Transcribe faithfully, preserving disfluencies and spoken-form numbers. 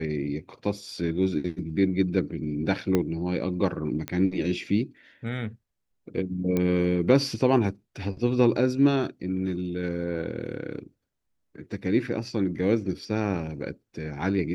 يقتص جزء كبير جدا من دخله ان هو يأجر مكان يعيش فيه. امم آه، بس طبعا هت- هتفضل أزمة ان ال- التكاليف اصلا الجواز نفسها بقت عالية